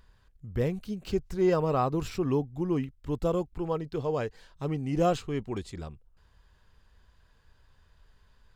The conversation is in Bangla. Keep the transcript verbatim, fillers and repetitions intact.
ব্যাঙ্কিং ক্ষেত্রে আমার আদর্শ লোকগুলোই প্রতারক প্রমাণিত হওয়ায় আমি নিরাশ হয়ে পড়েছিলাম।